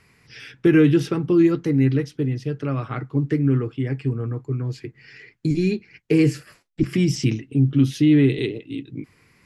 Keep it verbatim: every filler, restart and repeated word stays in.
pero ellos han podido tener la experiencia de trabajar con tecnología que uno no conoce. Y es difícil, inclusive, eh,